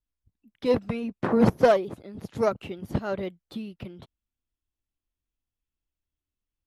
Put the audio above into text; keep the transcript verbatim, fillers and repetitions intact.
Give me precise instructions how to decontaminate.